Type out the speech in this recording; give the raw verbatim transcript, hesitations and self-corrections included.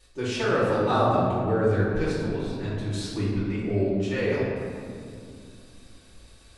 The sheriff allowed them to wear their pistols and to sleep in the old jail.